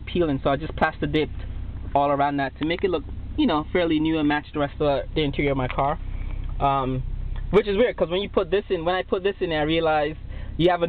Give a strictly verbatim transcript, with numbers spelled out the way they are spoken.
peeling, so I just plaster dipped all around that to make it look, you know, fairly new and match the rest of the interior of my car. Um, which is weird, because when you put this in, when I put this in, I realized you have a